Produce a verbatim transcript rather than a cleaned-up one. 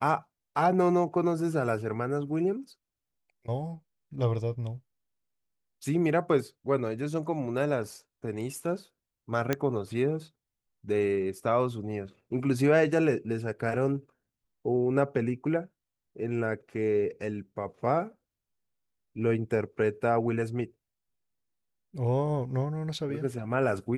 Ah, ah, no, ¿no conoces a las hermanas Williams? No, la verdad no. Sí, mira, pues, bueno, ellos son como una de las tenistas más reconocidas de Estados Unidos. Inclusive a ella le, le sacaron una película en la que el papá lo interpreta Will Smith. Oh, no, no, no Creo sabía. que se llama Las